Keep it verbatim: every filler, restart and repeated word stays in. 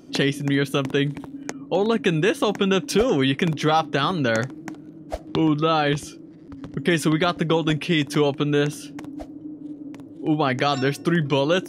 chasing me or something. Oh, look, and this opened up too. You can drop down there. Oh, nice. Okay, so we got the golden key to open this. Oh my god, there's three bullets.